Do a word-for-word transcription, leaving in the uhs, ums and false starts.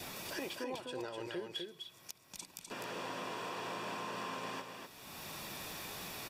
Thanks for watching that one, Tubes.